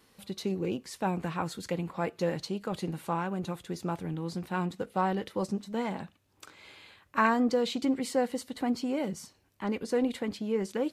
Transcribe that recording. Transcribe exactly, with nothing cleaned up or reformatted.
After two weeks, found the house was getting quite dirty, got in the fire, went off to his mother-in-law's and found that Violet wasn't there. And uh, she didn't resurface for twenty years. And it was only twenty years later